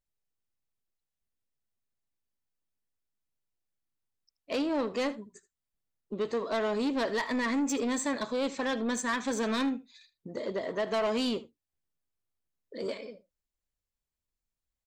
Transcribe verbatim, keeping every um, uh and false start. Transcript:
ايوه بجد، بتبقى رهيبة. لا انا عندي مثلا اخويا يتفرج مثلا، عارفة زنان؟ ده ده, ده, ده رهيب.